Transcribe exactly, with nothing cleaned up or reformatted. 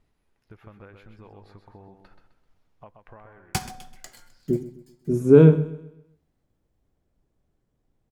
The foundations are also called a priori. Z